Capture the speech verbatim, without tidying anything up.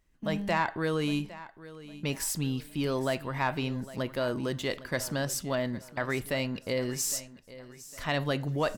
Like that really, like that really makes me feel really like we're having like, like a legit Christmas when Christmas everything is kind of like what